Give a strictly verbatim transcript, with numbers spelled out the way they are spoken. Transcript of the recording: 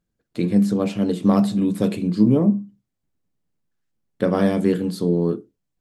Den kennst du wahrscheinlich, Martin Luther King Junior Der war ja während so